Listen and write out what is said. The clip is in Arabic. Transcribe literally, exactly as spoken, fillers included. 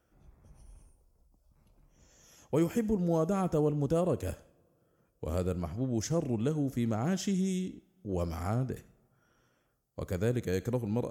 ويحب الموادعة والمداركة، وهذا المحبوب شر له في معاشه ومعاده. وكذلك يكره المرء